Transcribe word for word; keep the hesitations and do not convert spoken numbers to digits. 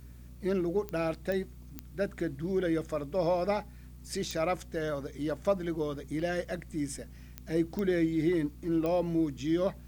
in lagu dhaartay dadka duulaya fardahooda si sharafteeda iyo fadligooda ilaahay agtiisa ay ku leeyihiin in loo muujiyo